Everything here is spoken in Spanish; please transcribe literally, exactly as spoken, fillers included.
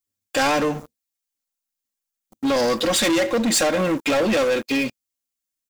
Caro. Lo otro sería cotizar en el cloud y a ver qué,